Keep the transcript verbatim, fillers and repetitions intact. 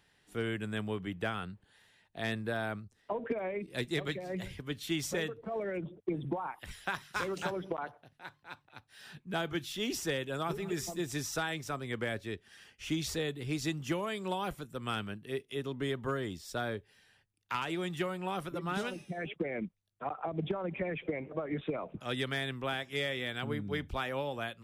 food, and then we'll be done. And um, okay, uh, yeah, okay. But, but she said favorite color is, is black. Favorite color is black. No, but she said, and I think this this is saying something about you. She said he's enjoying life at the moment. It, it'll be a breeze. So, are you enjoying life at the I'm moment? Johnny Cash fan. I'm a Johnny Cash fan. How about yourself? Oh, you're Man in Black. Yeah, yeah. No, mm. we we play all that.